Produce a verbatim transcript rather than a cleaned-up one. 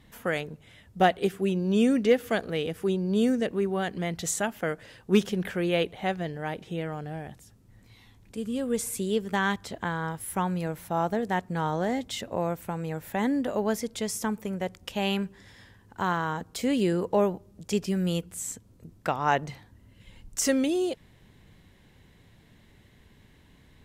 suffering. But if we knew differently, if we knew that we weren't meant to suffer, we can create heaven right here on earth. Did you receive that uh, from your father, that knowledge, or from your friend, or was it just something that came uh, to you, or did you meet God? To me,